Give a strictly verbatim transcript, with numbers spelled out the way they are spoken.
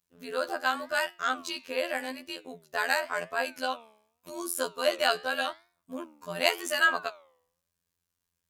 विरोधकांमुखार आमची खेळ रणनिती उक्ताडार हाडपा इतलो तूं सकयल देंवतलो म्हूण खरेंच दिसना म्हाका.